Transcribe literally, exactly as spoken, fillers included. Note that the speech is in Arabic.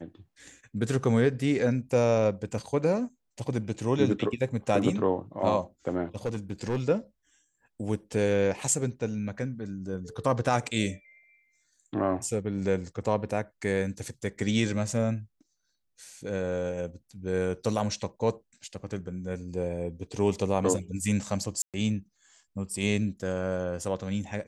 البتروكيماويات دي انت بتاخدها، تاخد البترول اللي بيجي البترول لك من التعدين. البترول اه اه، تمام. تاخد البترول ده وحسب انت المكان بال- القطاع بتاعك ايه. اه حسب ال- القطاع بتاعك، آه، انت في التكرير مثلا، ف- آه، بت- بتطلع مشتقات مشتقات البن- ال- البترول، تطلع مثلا بترول. بنزين خمسة وتسعين، اثنين وتسعين، تا- سبعة وثمانين حاجه